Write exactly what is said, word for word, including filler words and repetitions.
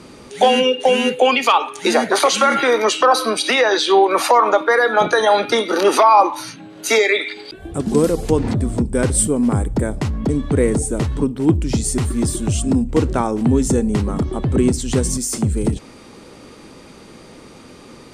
com, com, com o Nivaldo. Exato. Eu só espero que nos próximos dias o uniforme da P R M não tenha um timbre Nivaldo, Thierry. Agora pode divulgar sua marca, empresa, produtos e serviços no portal Moisanima a preços acessíveis.